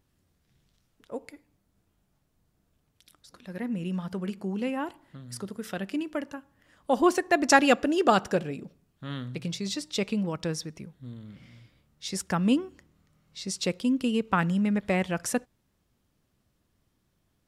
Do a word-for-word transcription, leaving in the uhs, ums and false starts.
Okay okay. उसको लग रहा है मेरी माँ तो बड़ी कूल है यार, इसको तो कोई फ़र्क ही नहीं पड़ता, और हो सकता है बेचारी अपनी बात कर रही हो, hmm. लेकिन she is just checking waters with you, she is coming, she is checking कि ये पानी में मैं पैर रख सकती